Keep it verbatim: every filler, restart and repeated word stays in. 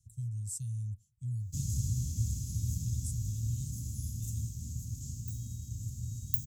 quoted as saying, "You are."